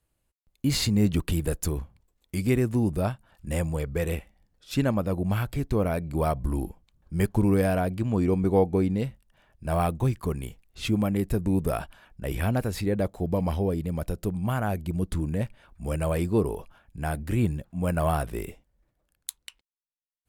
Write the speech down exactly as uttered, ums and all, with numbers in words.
Ici nĩ njũkĩ ithatũ, igĩrĩ thutha na ĩmwe mbere. Ciĩna mathagu mahakĩtwo rangi wa blue, mĩkururo ya rangi mũirũ mĩgongo-inĩ na wa ngoikoni ciumanĩte thutha na ihana ta cirenda kũmba mahũa-inĩ matatũ ma rangi mũtune mwena wa igũrũ na green mwena wa thĩ.